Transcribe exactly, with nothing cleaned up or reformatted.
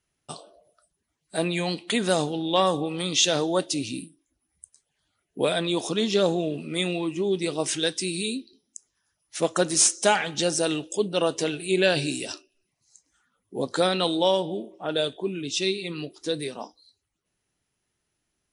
أن ينقذه الله من شهوته وأن يخرجه من وجود غفلته فقد استعجز القدرة الإلهية، وكان الله على كل شيء مقتدرا.